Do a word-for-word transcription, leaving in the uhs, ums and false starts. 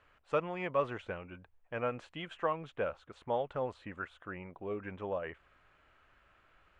Suddenly a buzzer sounded, and on Steve Strong's desk a small teleceiver screen glowed into life.